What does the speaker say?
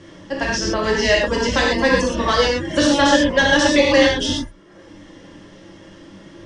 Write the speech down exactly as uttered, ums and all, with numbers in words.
Także to będzie, to będzie fajne, fajne zgrupowanie. Zresztą nasze, nasze piękne